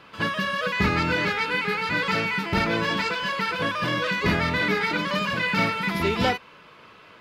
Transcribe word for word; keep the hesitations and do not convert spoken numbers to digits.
Sila